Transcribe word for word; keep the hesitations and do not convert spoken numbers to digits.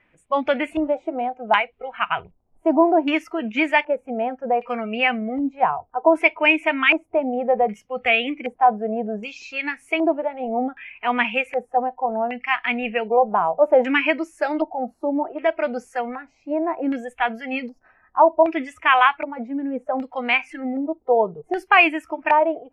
Bom, todo esse investimento vai para o ralo. Segundo risco, desaquecimento da economia mundial. A consequência mais temida da disputa entre Estados Unidos e China, sem dúvida nenhuma, é uma recessão econômica a nível global, ou seja, uma redução do consumo e da produção na China e nos Estados Unidos, ao ponto de escalar para uma diminuição do comércio no mundo todo. Se os países comprarem e